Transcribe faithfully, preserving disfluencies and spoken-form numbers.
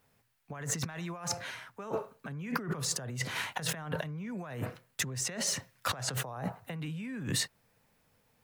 Why does this matter, you ask? Well, a new group of studies has found a new way to assess, classify, and use